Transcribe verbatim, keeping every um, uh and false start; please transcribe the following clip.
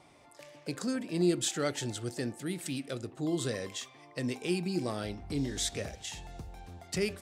Include any obstructions within three feet of the pool's edge and the A B line in your sketch. Take